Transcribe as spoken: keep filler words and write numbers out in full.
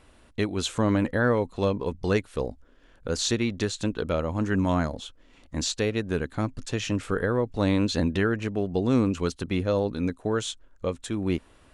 It was from an Aero Club of Blakeville, a city distant about a hundred miles, and stated that a competition for aeroplanes and dirigible balloons was to be held in the course of two weeks.